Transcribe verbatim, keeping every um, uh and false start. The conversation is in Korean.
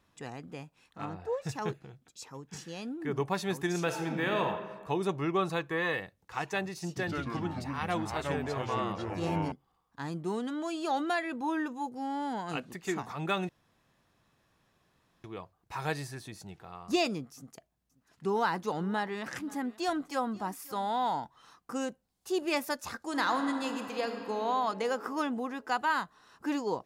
줘야 돼. 어, 아. 또 샤오, 샤오치엔. 그 노파심에서 드리는 말씀인데요. 거기서 물건 살 때 가짜인지 진짜인지 구분 잘하고 사셔야 돼요. 엄마. 얘는 아니 너는 뭐 이 엄마를 뭘로 보고. 아, 특히 그 관광 바가지 쓸 수 있으니까. 얘는 진짜 너 아주 엄마를 한참 띄엄띄엄 봤어. 그 티비에서 자꾸 나오는 얘기들이야 그거. 내가 그걸 모를까 봐. 그리고